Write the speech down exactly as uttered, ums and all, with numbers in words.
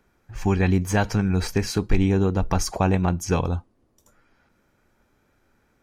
Fu realizzato nello stesso periodo da Pasquale Mazzola.